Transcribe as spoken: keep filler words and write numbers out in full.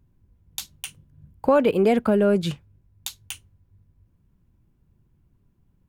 ko da e nder kolooji.